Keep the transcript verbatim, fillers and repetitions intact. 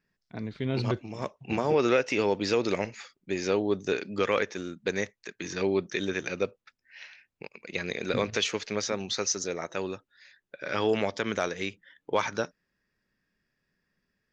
يعني في ناس ما بت... ما ما هو دلوقتي هو بيزود العنف، بيزود جراءة البنات، بيزود قلة الأدب. يعني لو انت شفت مثلا مسلسل زي العتاولة، آه، هو معتمد على ايه؟ واحدة